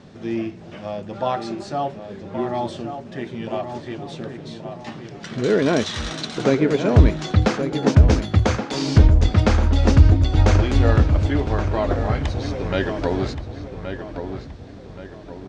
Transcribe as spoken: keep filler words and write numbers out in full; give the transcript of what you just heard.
The uh, the box itself, we're also taking it off the table surface. Very nice. Well, thank you for showing me. Thank you for showing me. These are a few of our product lines. This is the Mega Pro. This is the Mega Pro. This